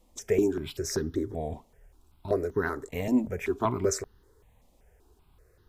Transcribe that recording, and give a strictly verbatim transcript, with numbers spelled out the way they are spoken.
It's dangerous to send people on the ground in, but you're probably less